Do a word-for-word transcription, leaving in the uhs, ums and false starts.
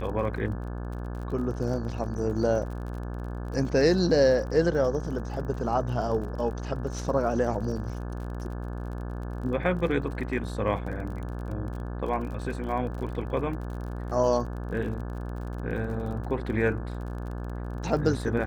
اخبارك ايه؟ كله تمام الحمد لله. انت ايه ال- ايه الرياضات اللي بتحب تلعبها او او بتحب تتفرج عليها عموما؟ بحب الرياضات كتير الصراحة يعني آه، طبعا أساسي معاهم كرة القدم. اه. آه، آه، كرة اليد. بتحب آه، السباحة.